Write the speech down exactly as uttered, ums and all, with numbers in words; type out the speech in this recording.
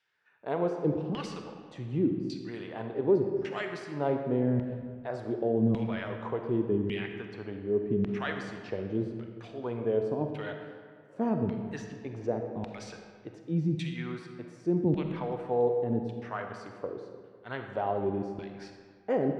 And it was impossible to use, really. And it was a privacy nightmare, as we all know by how quickly they reacted to the European privacy changes by pulling their software. Fathom is the exact opposite. It's easy to use, it's simple but powerful, and it's privacy first. And I value these things. And